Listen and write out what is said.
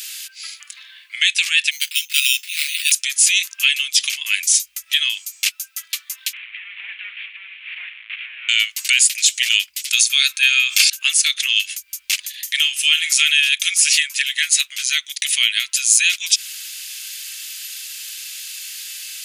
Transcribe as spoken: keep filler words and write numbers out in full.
Meter-Rating bekommt er laut U F S B C einundneunzig Komma eins. Genau. Äh, besten Spieler. Das war der Ansgar Knauf. Genau, vor allen Dingen seine künstliche Intelligenz hat mir sehr gut gefallen. Er hatte sehr gut